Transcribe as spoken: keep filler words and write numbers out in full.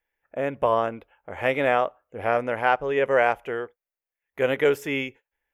and Bond are hanging out. They're having their happily ever after. Gonna go see